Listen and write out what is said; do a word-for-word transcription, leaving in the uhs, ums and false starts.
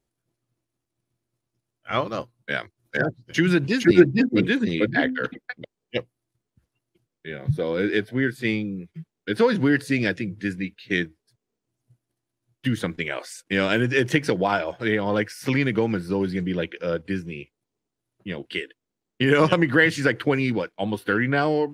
I don't know. Yeah, yeah. She was a Disney, was a Disney, a Disney actor. Yep. You know, so it, it's weird seeing. It's always weird seeing. I think Disney kids do something else. You know, and it, it takes a while. You know, like Selena Gomez is always gonna be like a Disney, you know, kid. You know, yeah. I mean, granted, she's like twenty, what, almost thirty now, or